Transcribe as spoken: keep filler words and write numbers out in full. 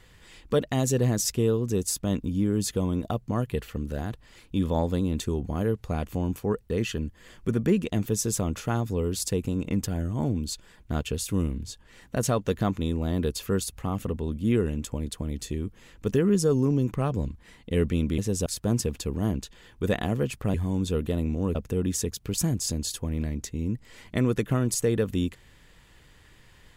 But as it has scaled, it's spent years going upmarket from that, evolving into a wider platform for accommodation, with a big emphasis on travelers taking entire homes, not just rooms. That's helped the company land its first profitable year in twenty twenty-two, but there is a looming problem. Airbnb is expensive to rent, with the average price homes are getting more up thirty-six percent since twenty nineteen, and with the current state of the